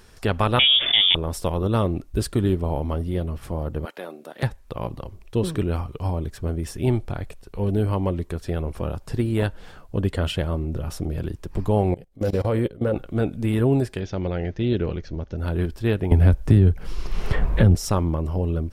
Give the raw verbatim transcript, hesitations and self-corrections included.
ska balans mellan stad och land, det skulle ju vara om man genomförde vartenda ett av dem. Då skulle mm. det ha, ha liksom en viss impact. Och nu har man lyckats genomföra tre, och det kanske är andra som är lite på gång. Men det, har ju, men, men det ironiska i sammanhanget är ju då liksom att den här utredningen hette ju en sammanhållen